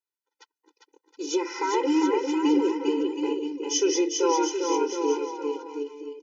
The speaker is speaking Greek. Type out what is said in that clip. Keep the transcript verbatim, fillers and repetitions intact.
Για χάρη ανεφίλητη, σου ζητώ,